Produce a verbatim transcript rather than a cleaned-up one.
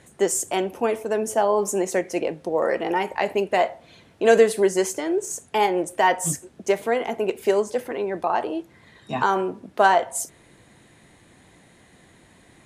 this endpoint for themselves, and they start to get bored. And I, I think that, you know, there's resistance, and that's mm-hmm. different. I think it feels different in your body. Yeah. Um, but